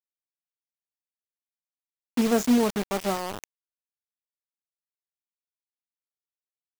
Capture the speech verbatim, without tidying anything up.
Невозможно пожаловаться.